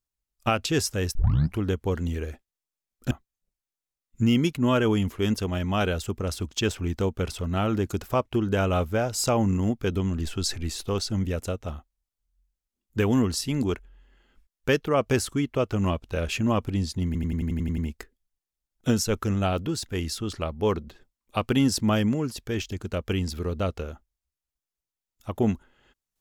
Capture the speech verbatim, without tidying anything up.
Acesta este punctul de pornire. Nimic nu are o influență mai mare asupra succesului tău personal decât faptul de a-L avea sau nu pe Domnul Iisus Hristos în viața ta. De unul singur, Petru a pescuit toată noaptea și nu a prins nimic. Însă când l-a adus pe Iisus la bord, a prins mai mulți pești decât a prins vreodată. Acum,